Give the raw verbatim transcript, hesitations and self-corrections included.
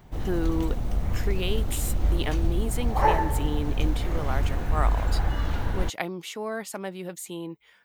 who creates the amazing fanzine Into a Larger World, which I'm sure some of you have seen